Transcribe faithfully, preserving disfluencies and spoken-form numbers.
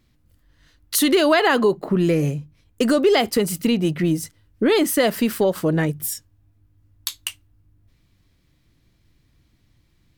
Today weather go cool. E go be like twenty-three degrees. Rain sef fit fall for night.